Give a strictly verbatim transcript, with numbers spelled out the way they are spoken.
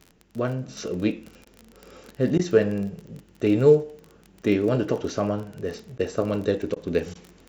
once a week at least when they know they want to talk to someone there's there's someone there to talk to them